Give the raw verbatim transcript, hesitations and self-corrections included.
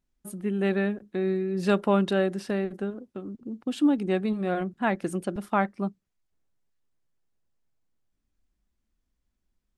Bazı dilleri e, Japoncaydı şeydi. E, Hoşuma gidiyor bilmiyorum. Herkesin tabii farklı.